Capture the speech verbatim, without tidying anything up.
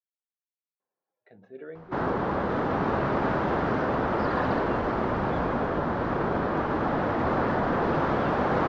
Considering